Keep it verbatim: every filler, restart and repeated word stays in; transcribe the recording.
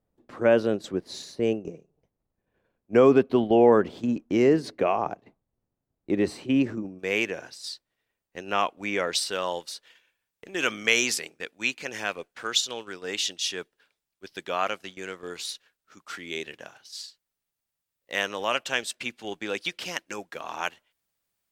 presence with singing. Know that the Lord, He is God. It is He who made us and not we ourselves. Isn't it amazing that we can have a personal relationship with the God of the universe who created us? And a lot of times people will be like, you can't know God.